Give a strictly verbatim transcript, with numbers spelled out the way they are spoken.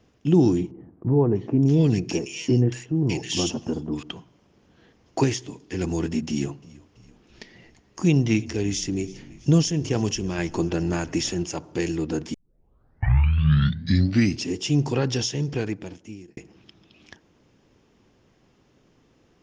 Lui vuole che niente e nessuno vada perduto. Questo è l'amore di Dio. Quindi, carissimi, non sentiamoci mai condannati senza appello da Dio. Invece ci incoraggia sempre a ripartire,